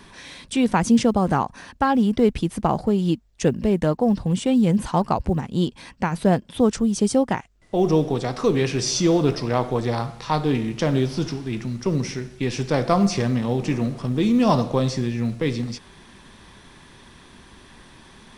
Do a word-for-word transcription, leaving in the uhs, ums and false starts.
据法新社报道，巴黎对匹兹堡会议准备的共同宣言草稿不满意，打算做出一些修改。欧洲国家，特别是西欧的主要国家，它对于战略自主的一种重视，也是在当前美欧这种很微妙的关系的这种背景下。